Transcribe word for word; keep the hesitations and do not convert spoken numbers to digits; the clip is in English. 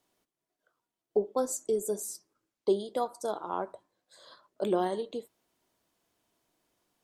Opus is a state-of-the-art loyalty